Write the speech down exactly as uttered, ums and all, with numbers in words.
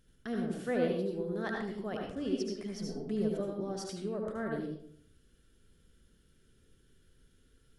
I'm afraid you will not be quite pleased because it will be a vote lost to your party.